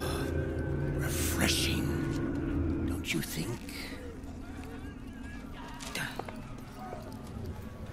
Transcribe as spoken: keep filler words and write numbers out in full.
Refreshing, don't you think?